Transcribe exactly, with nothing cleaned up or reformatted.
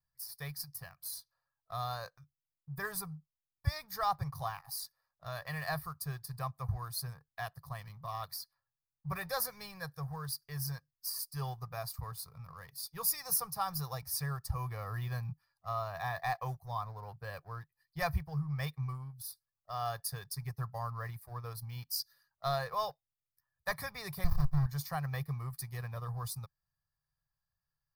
stakes attempts. Uh, there's a big drop in class uh, in an effort to, to dump the horse in, at the claiming box, but it doesn't mean that the horse isn't still the best horse in the race. You'll see this sometimes at like Saratoga or even uh, at, at Oaklawn a little bit, where you have people who make moves uh, to, to get their barn ready for those meets. Uh, well, that could be the case if we're just trying to make a move to get another horse in the